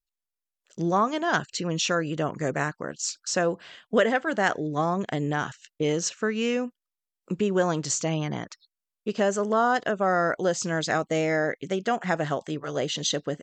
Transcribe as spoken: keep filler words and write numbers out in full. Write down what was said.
long enough to ensure you don't go backwards. So whatever that long enough is for you, be willing to stay in it. Because a lot of our listeners out there, they don't have a healthy relationship with